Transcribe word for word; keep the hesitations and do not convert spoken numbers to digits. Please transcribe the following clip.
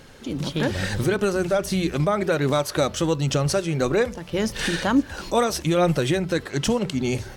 Dzień dobry. W reprezentacji Magda Rywacka, przewodnicząca. Dzień dobry. Tak jest, witam. Oraz Jolanta Ziętek, członkini